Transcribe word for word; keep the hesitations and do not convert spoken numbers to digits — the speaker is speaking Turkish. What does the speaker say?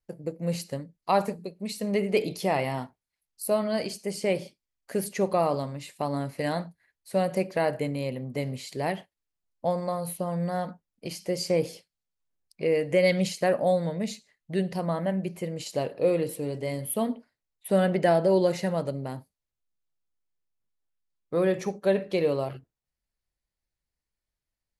Bıkmıştım. Artık bıkmıştım dedi de iki ay ha. Sonra işte şey kız çok ağlamış falan filan. Sonra tekrar deneyelim demişler. Ondan sonra işte şey e, denemişler olmamış. Dün tamamen bitirmişler. Öyle söyledi en son. Sonra bir daha da ulaşamadım ben. Böyle çok garip geliyorlar.